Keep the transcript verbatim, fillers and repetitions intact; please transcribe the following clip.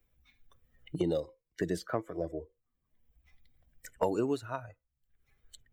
You know, the discomfort level. Oh, it was high.